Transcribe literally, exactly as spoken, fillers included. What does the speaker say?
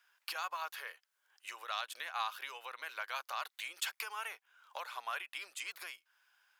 کیا بات ہے! یووراج نے آخری اوور میں لگاتار تین چھکے مارے اور ہماری ٹیم جیت گئی۔